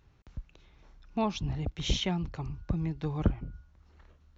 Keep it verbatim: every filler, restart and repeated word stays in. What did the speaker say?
можно ли песчанкам помидоры